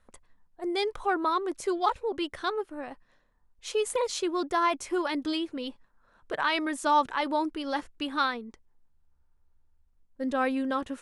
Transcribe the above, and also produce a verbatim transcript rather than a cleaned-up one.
And then poor Mama too, what will become of her? She says she will die too and leave me, but I am resolved I won't be left behind." "And are you not afraid